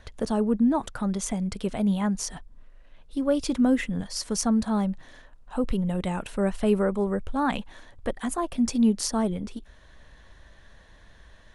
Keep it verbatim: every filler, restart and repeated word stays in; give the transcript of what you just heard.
that I would not condescend to give any answer. He waited motionless for some time, hoping no doubt for a favourable reply, but as I continued silent he